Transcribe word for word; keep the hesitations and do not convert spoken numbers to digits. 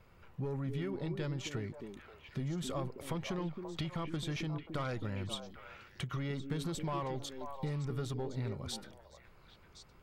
We'll review and demonstrate the use of functional decomposition diagrams to create business models in the Visible Analyst.